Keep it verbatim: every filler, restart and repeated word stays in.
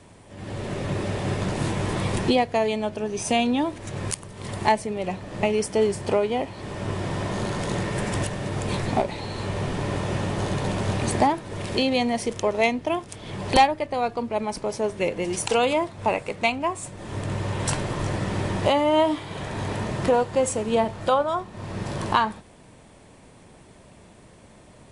Y acá viene otro diseño. Así, mira, ahí dice Destroyer. A ver. Ahí está. Y viene así por dentro. Claro que te voy a comprar más cosas de, de Destroyer para que tengas. Eh, creo que sería todo. Ah.